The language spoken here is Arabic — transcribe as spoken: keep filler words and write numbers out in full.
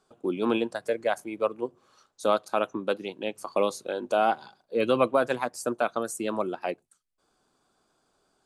واليوم اللي انت هترجع فيه برضو سواء تتحرك من بدري هناك، فخلاص انت يا دوبك بقى تلحق تستمتع خمس ايام ولا حاجه.